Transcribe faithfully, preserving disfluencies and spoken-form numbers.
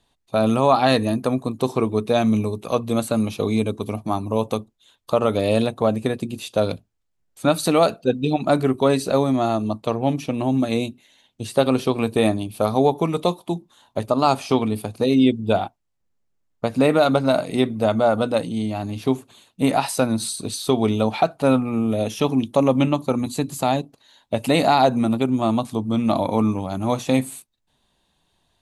فاللي هو عادي يعني، انت ممكن تخرج وتعمل وتقضي مثلا مشاويرك وتروح مع مراتك، تخرج عيالك وبعد كده تيجي تشتغل. في نفس الوقت تديهم اجر كويس قوي، ما ما اضطرهمش ان هم ايه يشتغلوا شغل تاني، فهو كل طاقته هيطلعها في شغلي، فهتلاقيه يبدع. فتلاقيه بقى بدأ يبدع بقى، بدأ ي- يعني يشوف ايه احسن الس- السبل. لو حتى الشغل طلب منه اكتر من ست ساعات، هتلاقيه قاعد من غير ما مطلوب منه او اقول له، يعني هو شايف.